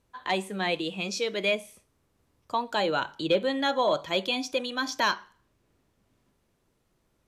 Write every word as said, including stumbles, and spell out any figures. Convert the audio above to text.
アイスマイリー編集部です。今回はイレブンラボを体験してみました。